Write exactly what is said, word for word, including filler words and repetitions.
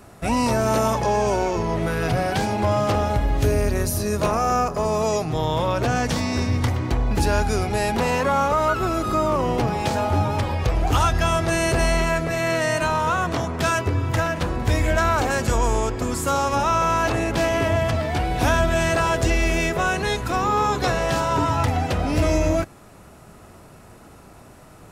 ओ मेहरबान तेरे सिवा ओ मौला जी, जग में मेरा अब कोई ना। आका मेरे मेरा मुकद्दर, बिगड़ा है जो तू सवार दे। है मेरा जीवन खो गया नूर।